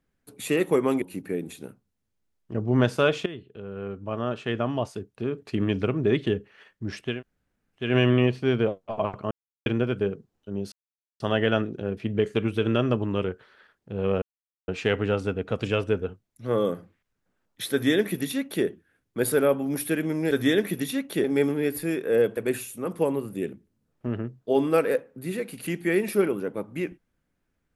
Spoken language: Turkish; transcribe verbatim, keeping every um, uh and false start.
şeye koyman gerekiyor K P I'nin içine. Ya bu mesela şey e, bana şeyden bahsetti. Team Leader'ım dedi ki müşteri, müşteri memnuniyeti dedi. Akabinde dedi hani sana gelen e, feedbackler üzerinden de bunları e, şey yapacağız dedi, katacağız dedi. Ha. İşte diyelim ki diyecek ki mesela bu müşteri memnuniyeti diyelim ki diyecek ki memnuniyeti e, beş üstünden puanladı diyelim. Hı hı. Onlar e, diyecek ki K P I'nin şöyle olacak. Bak bir